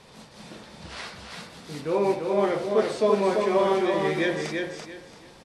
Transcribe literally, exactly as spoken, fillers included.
You don't want to put so much on that you get